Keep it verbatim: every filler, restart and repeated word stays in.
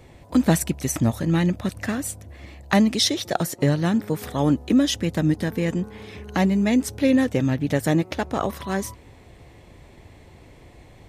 Und was gibt es noch in meinem Podcast? Eine Geschichte aus Irland, wo Frauen immer später Mütter werden, einen Mansplainer, der mal wieder seine Klappe aufreißt,